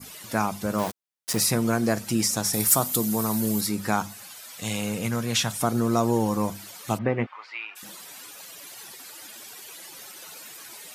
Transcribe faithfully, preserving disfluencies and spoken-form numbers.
Da, però se sei un grande artista, se hai fatto buona musica e, e non riesci a farne un lavoro, va bene così.